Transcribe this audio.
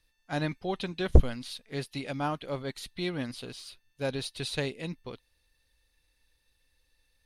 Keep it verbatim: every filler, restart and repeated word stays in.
An important difference is the amount of experiences, that is to say input.